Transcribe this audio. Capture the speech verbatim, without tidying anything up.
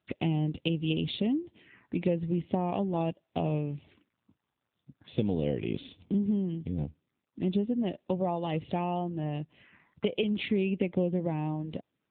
and aviation, because we saw a lot of similarities. Mm-hmm. Yeah. And just in the overall lifestyle and the the intrigue that goes around